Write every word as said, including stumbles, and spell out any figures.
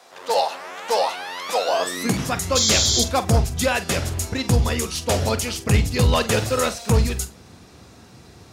Кто? Кто? Кто? Сын кто нет, у кого диабет. Придумают, что хочешь, предела нет. Раскроют